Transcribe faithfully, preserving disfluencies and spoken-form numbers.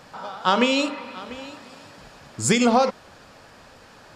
আমি জিলহজ